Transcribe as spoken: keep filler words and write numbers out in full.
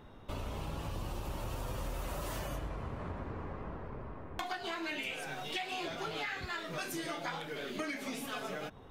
ko ñaanale keneen ku ñaanal Bassirou Ka bénéfice